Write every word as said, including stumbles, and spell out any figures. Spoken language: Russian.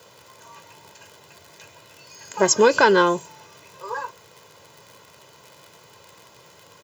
восьмой канал